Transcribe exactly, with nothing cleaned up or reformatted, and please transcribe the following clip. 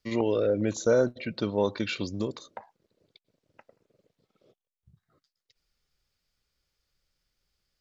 toujours euh, médecin, tu te vois quelque chose d'autre.